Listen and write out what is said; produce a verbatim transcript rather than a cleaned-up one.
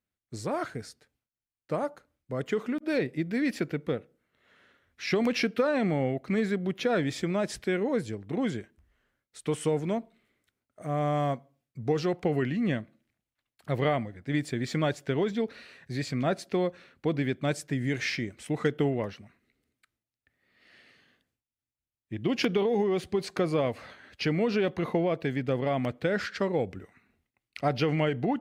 Захист, так, багатьох людей. І дивіться тепер, що ми читаємо у книзі Буття, вісімнадцятий розділ, друзі, стосовно а, Божого повеління Авраамові. Дивіться, вісімнадцятий розділ з вісімнадцятого по дев'ятнадцятий вірші. Слухайте уважно. «Ідучи дорогою, Господь сказав, чи можу я приховати від Авраама те, що роблю? Адже в майбутнє